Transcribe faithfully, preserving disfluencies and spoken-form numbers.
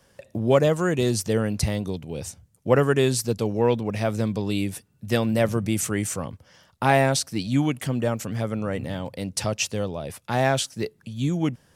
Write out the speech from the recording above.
Whatever it is they're entangled with, whatever it is that the world would have them believe, they'll never be free from. I ask that you would come down from heaven right now and touch their life. I ask that you would